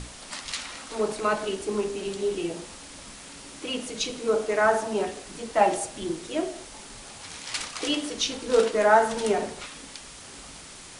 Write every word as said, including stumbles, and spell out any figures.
Вот, смотрите, мы перевели тридцать четвёртый размер, деталь спинки, тридцать четвёртый размер